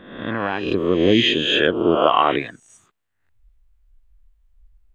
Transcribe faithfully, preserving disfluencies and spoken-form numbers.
interactive relationship with the audience.